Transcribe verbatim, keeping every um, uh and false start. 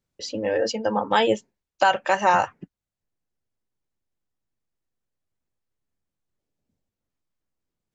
Sí me veo siendo mamá y estar casada.